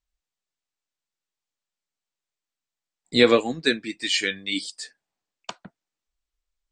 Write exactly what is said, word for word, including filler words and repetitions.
Ja, warum denn bitte schön nicht?